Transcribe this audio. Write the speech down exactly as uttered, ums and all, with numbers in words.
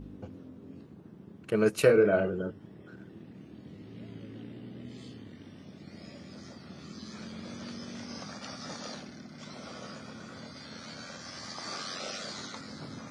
Que no es chévere, la verdad.